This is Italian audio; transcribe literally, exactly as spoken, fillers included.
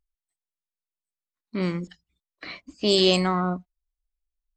Mm. Sì, no.